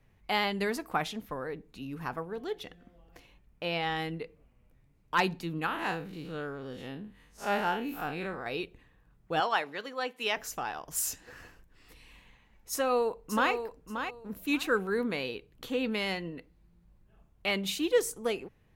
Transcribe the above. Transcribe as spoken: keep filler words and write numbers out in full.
And there's a question for, do you have a religion? And I do not have a religion. You're right. Well, I really like the X-Files. So, so my my so future my... roommate came in, and she just, like,